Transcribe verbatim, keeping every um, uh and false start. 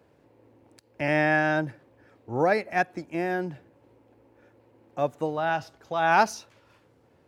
And right at the end of the last class,